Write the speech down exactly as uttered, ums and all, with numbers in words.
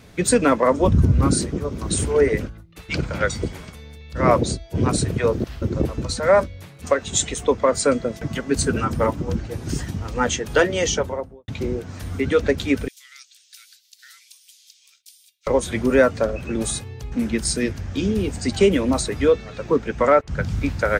Гербицидная обработка у нас идет на сое и рапс. У нас идет это на пасаран, практически сто процентов гербицидной обработки. Значит, дальнейшей обработки идет такие препараты, как Росрегулятор плюс фунгицид. И в цветении у нас идет такой препарат, как Пиктора.